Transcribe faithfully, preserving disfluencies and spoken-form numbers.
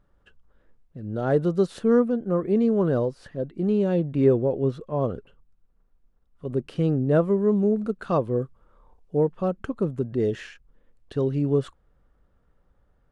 and neither the servant nor anyone else had any idea what was on it, for the king never removed the cover or partook of the dish till he was